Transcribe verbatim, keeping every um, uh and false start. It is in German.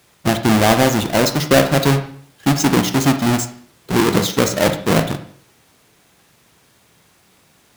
Nachdem Lara sich ausgesperrt hatte, rief sie den Schlüsseldienst, der ihr das Schloss aufklärte.